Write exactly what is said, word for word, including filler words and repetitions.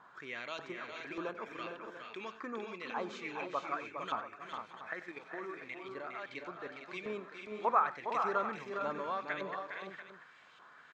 خيارات أو حلولا أخرى تمكنه من العيش والبقاء هناك، حيث يقول إن الإجراءات ضد المقيمين وضعت الكثير منهم أمام واقع